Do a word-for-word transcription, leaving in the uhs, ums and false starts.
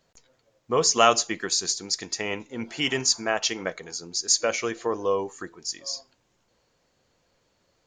Most loudspeaker systems contain impedance matching mechanisms, especially for low frequencies.